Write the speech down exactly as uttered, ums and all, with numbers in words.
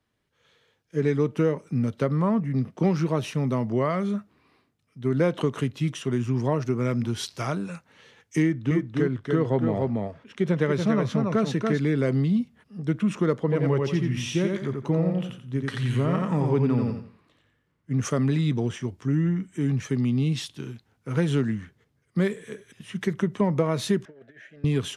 Elle est l'auteur notamment d'une conjuration d'Amboise, de lettres critiques sur les ouvrages de Madame de Staël et de, et de quelques, quelques romans. romans. Ce qui est intéressant, est intéressant dans son cas, c'est qu'elle est l'amie de tout ce que la première, première moitié, moitié du siècle compte d'écrivains en renom. Une femme libre au surplus et une féministe résolue. Mais je suis quelque peu embarrassé pour définir